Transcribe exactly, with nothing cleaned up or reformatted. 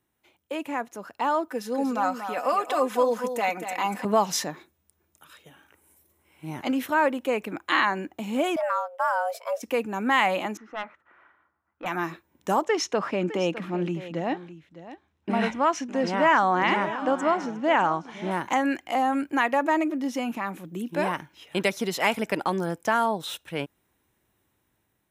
Ik heb toch elke zondag, zondag je auto, auto volgetankt vol en gewassen. Ach ja. ja. En die vrouw die keek hem aan, helemaal boos. En ze keek naar mij en ze zegt... Ja, maar dat is toch geen is teken, toch van, geen liefde? teken van liefde? Maar dat was het dus ja. wel, hè? Ja. Dat was het wel. Ja. En um, nou, daar ben ik me dus in gaan verdiepen. Ja. En dat je dus eigenlijk een andere taal spreekt.